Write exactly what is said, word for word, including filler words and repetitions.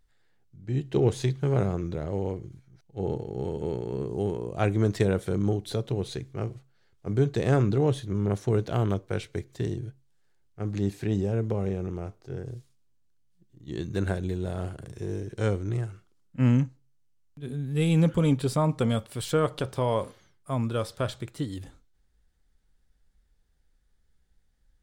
byt åsikt med varandra och, och, och, och argumentera för motsatt åsikt. Man, man behöver inte ändra åsikt, men man får ett annat perspektiv. Man blir friare bara genom att eh, den här lilla eh, övningen. Mm. Det är inne på det intressanta med att försöka ta andras perspektiv.